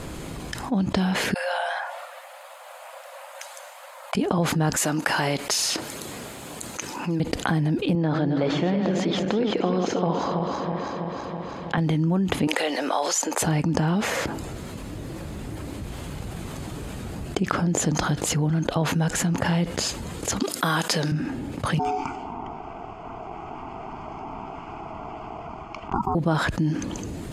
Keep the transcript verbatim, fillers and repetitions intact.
und dafür die Aufmerksamkeit mit einem inneren Lächeln, das sich durchaus auch an den Mundwinkeln im Außen zeigen darf, die Konzentration und Aufmerksamkeit zum Atem bringen. Beobachten,